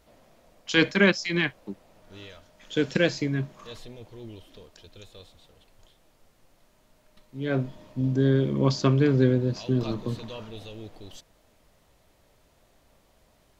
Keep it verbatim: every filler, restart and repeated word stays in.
četrdeset i neku. I ja. četrdeset i neku. Ja sam imao kruglu sto, četrdeset osam sam usput. Ja osamdeset devedeset, ne znam. A kako se dobro zavuku u